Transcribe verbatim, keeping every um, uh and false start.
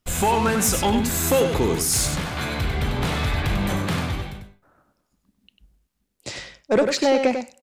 Performance und Fokus. Rückschläge